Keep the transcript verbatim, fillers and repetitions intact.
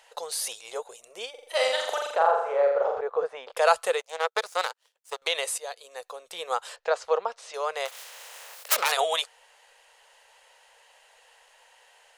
consiglio quindi, e in alcuni casi è proprio così. Il carattere di una persona, sebbene sia in continua trasformazione, rimane unico.